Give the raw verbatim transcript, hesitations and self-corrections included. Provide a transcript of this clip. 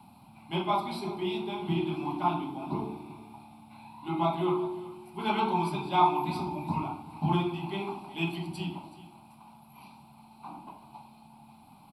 Mais parce que ce pays est un pays de montage de complot. Le patriote, vous avez commencé déjà à monter ce complot-là pour indiquer les victimes.